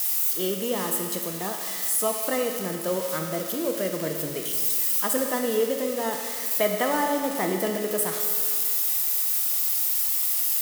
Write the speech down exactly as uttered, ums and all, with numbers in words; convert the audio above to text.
ఏవి ఆశించకుండా స్వప్రయత్నంతో అందరికీ ఉపయోగపడుతుంది. అసలు తను ఏ విధంగా పెద్దవారైన తల్లిదండ్రులకు సహ